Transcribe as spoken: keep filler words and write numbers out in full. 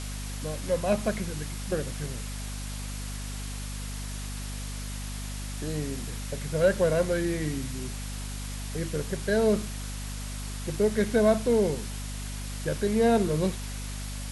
No, nomás para que se le quite la grabación. Sí, para que se vaya cuadrando ahí. Oye, pero qué pedo. Qué pedo que este vato ya tenía los dos